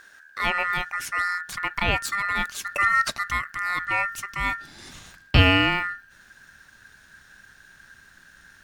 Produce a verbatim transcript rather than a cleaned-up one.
ale jako jsme třeba pracujeme jak cukrovíčka, to je úplně jedno, co to je.